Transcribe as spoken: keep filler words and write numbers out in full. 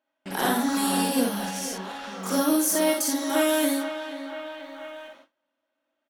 I need yours closer to mine.